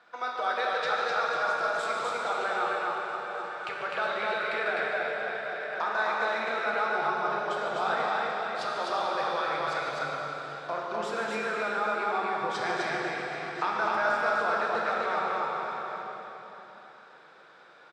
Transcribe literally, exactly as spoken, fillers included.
मैं तुहाडे ते छड़ देना फैसला तुसीं खुद कर लेना कि बड़ा लीडर किहड़ा है। आंदा एक लीडर का नाम मोहम्मद मुस्तफा है सल्लल्लाहु अलैहि वसल्लम और दूसरे लीडर का नाम इमाम हुसैन है। आंदा फैसला तुहाडे ते करना